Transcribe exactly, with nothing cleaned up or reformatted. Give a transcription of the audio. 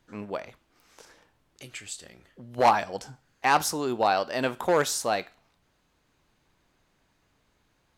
way. Interesting. Wild. Absolutely wild. And of course, like,